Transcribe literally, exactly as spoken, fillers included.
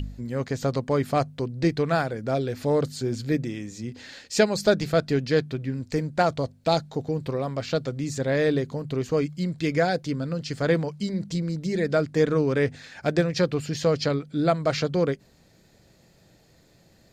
che è stato poi fatto detonare dalle forze svedesi, siamo stati fatti oggetto di un tentato attacco contro l'ambasciata di Israele e contro i suoi impiegati, ma non ci faremo intimidire dal terrore, ha denunciato sui social l'ambasciatore